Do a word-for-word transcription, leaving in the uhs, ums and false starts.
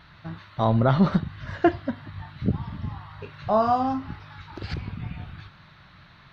Tahun berapa? Oh.